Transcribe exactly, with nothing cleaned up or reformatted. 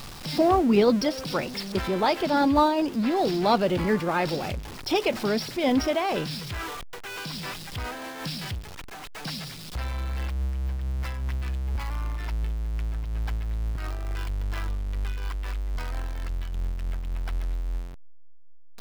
Four-wheel disc brakes. If you like it online, you'll love it in your driveway. Take it for a spin today.